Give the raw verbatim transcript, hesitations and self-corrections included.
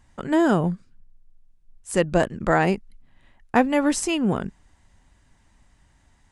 "No," said Button-Bright. "I've never seen one."